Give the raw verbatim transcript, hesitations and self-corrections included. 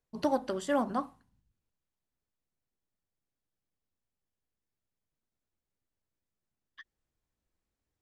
왔다 갔다고 싫어한다?